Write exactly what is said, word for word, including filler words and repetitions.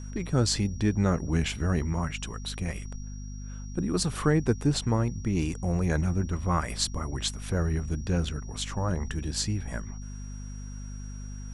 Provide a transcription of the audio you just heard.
because he did not wish very much to escape, but he was afraid that this might be only another device by which the fairy of the desert was trying to deceive him.